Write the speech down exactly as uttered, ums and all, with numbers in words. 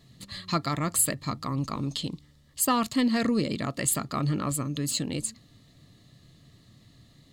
հակառակ սեփական կամքին։ Սա արդեն հեռու է իրատեսական հնազանդությունից։